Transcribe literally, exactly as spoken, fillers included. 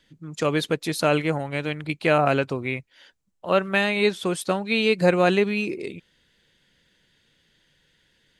चौबीस पच्चीस साल के होंगे तो इनकी क्या हालत होगी। और मैं ये सोचता हूँ कि ये घर वाले भी